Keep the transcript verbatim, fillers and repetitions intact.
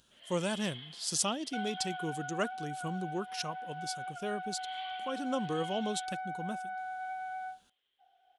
For that end, society may take over directly from the workshop of the psychotherapist quite a number of almost technical methods.